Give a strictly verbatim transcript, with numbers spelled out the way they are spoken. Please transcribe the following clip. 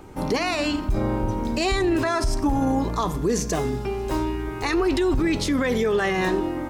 Day in the School of Wisdom. And we do greet you, Radio Land.